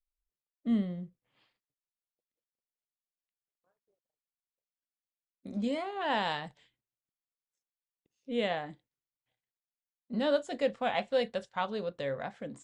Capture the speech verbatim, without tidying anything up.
Mm. Yeah. Yeah. No, that's a good point. I feel like that's probably what they're referencing.